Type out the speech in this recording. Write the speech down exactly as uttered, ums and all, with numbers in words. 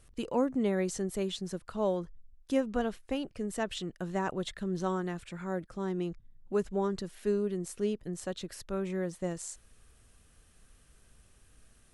The ordinary sensations of cold give but a faint conception of that which comes on after hard climbing, with want of food and sleep and such exposure as this.